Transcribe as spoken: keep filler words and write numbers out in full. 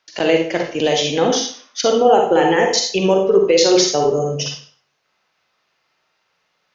L'esquelet cartilaginós són molt aplanats i molt propers als taurons.